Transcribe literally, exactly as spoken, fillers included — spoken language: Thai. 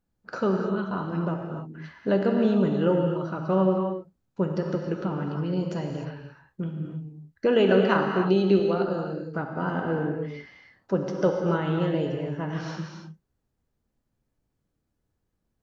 เคิ้มอะค่ะมันแบบแล้วก็มีเหมือนลมอะค่ะก็ฝนจะตกหรือเปล่าอันนี้ไม่แน่ใจเลยค่ะอืมก็เลยลองถามคุณลี่ดูว่าเออแบบว่าเออฝนจะตกไหมอะไรอย่างเงี้ยค่ะ